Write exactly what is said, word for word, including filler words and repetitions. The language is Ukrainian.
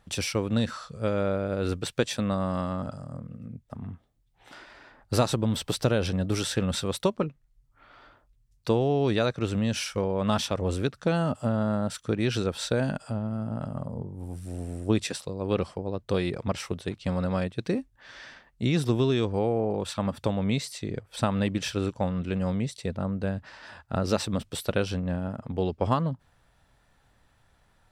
чи що в них е, забезпечено там, засобами спостереження дуже сильно Севастополь, то я так розумію, що наша розвідка, е, скоріш за все, е, вичислила, вирахувала той маршрут, за яким вони мають іти, і зловили його саме в тому місці, в саме найбільш ризикованому для нього місці, там, де засобами спостереження було погано.